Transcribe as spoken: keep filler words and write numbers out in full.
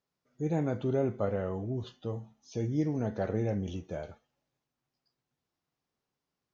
Era natural para Augusto seguir una carrera militar.